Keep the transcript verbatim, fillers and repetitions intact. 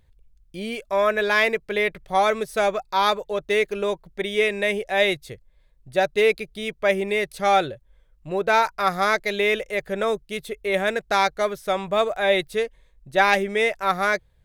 ई online प्लेटफॉर्मसब आब ओतेक लोकप्रिय नहि अछि जतेक कि पहिने छल, मुदा अहाँक लेल एखनहु किछु एहन ताकब सम्भव अछि जाहिमे अहाँ।